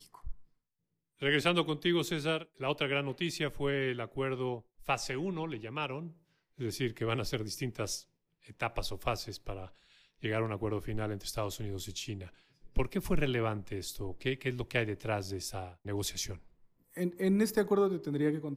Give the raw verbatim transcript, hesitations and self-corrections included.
Regresando contigo, César, la otra gran noticia fue el acuerdo fase uno, le llamaron, es decir, que van a ser distintas etapas o fases para llegar a un acuerdo final entre Estados Unidos y China. ¿Por qué fue relevante esto? ¿Qué, qué es lo que hay detrás de esa negociación? En, en este acuerdo te tendría que contar